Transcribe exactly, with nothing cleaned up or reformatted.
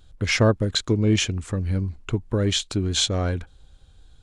A sharp exclamation from him took Bryce to his side.